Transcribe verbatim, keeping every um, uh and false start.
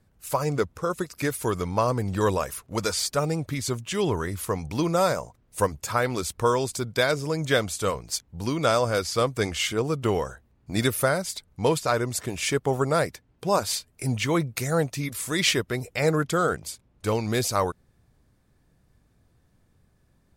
Find the perfect gift for the mom in your life with a stunning piece of jewelry from Blue Nile. From timeless pearls to dazzling gemstones, Blue Nile has something she'll adore. Need it fast? Most items can ship overnight. Plus, enjoy guaranteed free shipping and returns. Don't miss our